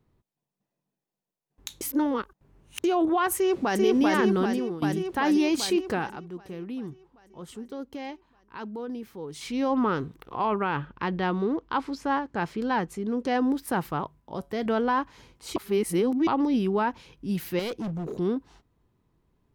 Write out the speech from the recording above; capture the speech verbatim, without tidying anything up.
tí ó wá sí ìpàdé ní àná nìwọ̀nyí: Táyé Shika, Abdulkareem Ọ̀ṣùntòkè, Agbonifọ̀ Shioman, Ọ̀rà Adamu, Afusa Kafila, Tinúkẹ́ Mustapha, Ọ̀tẹ́dọ́lá Shifese, Wípé Fámúyìwá, Ìfẹ́ Ìbùkún